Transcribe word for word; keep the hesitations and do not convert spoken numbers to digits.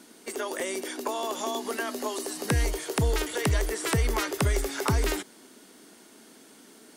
No A, ball hard when I post his name. Full play, I just say my grace. I